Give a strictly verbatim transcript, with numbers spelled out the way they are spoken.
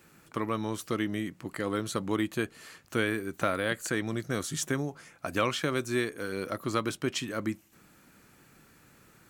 problémov, s ktorými, pokiaľ viem, sa boríte, to je tá reakcia imunitného systému. A ďalšia vec je, ako zabezpečiť, aby